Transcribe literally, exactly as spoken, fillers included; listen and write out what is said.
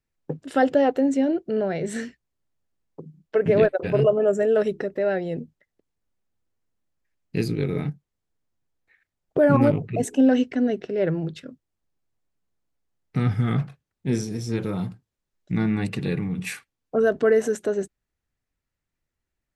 Falta de atención no es, porque bueno, por Ya, lo menos en lógica te va bien. es verdad. Pero bueno, No, pues, es que en lógica no hay que leer mucho. ajá, es, es verdad. No, no hay que leer mucho. O sea, por eso estás